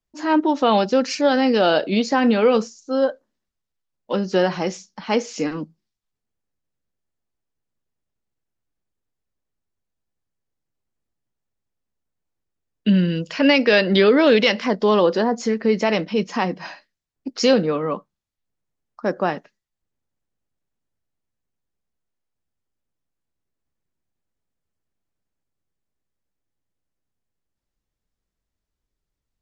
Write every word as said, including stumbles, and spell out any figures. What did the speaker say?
餐部分我就吃了那个鱼香牛肉丝，我就觉得还还行。嗯，它那个牛肉有点太多了，我觉得它其实可以加点配菜的，只有牛肉，怪怪的。